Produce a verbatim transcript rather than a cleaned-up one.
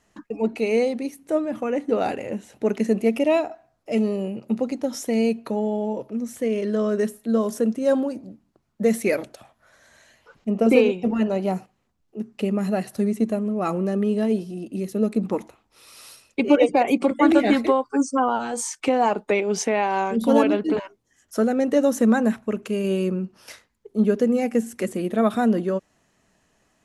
Como que he visto mejores lugares, porque sentía que era en, un poquito seco, no sé, lo, des- lo sentía muy desierto. Entonces dije, Sí, bueno, ya, ¿qué más da? Estoy visitando a una amiga y, y eso es lo que importa. ¿y Y por, espera, ¿y empecé por el cuánto viaje, tiempo pensabas quedarte? O sea, ¿cómo era el solamente, plan? solamente dos semanas, porque yo tenía que, que seguir trabajando. Yo